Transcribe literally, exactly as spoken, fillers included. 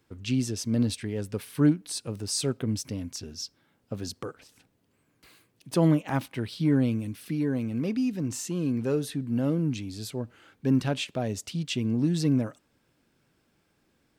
of Jesus' ministry as the fruits of the circumstances of his birth. It's only after hearing and fearing and maybe even seeing those who'd known Jesus or been touched by his teaching losing their